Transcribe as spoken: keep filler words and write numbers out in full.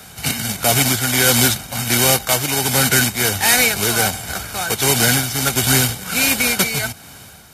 काफी miss India miss दीवा काफी लोगों को ट्रेंड किया है, बच्चों को बहन किसी ना कुछ नहीं है। जी जी जी